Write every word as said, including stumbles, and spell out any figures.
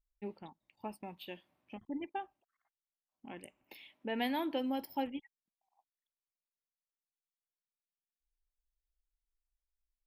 Aucun. Pourquoi se mentir? J'en connais pas. Allez. Bah maintenant, donne-moi trois villes.